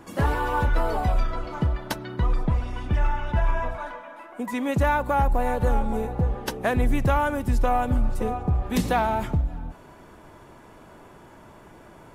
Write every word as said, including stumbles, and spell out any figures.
Intimate kwa kwa ya dame. And if you tell me to start me, bitter.